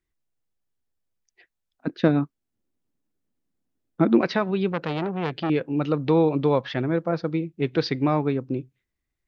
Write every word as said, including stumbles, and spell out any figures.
अच्छा। हाँ तुम अच्छा वो ये बताइए ना भैया कि मतलब दो दो ऑप्शन है मेरे पास अभी, एक तो सिग्मा हो गई अपनी,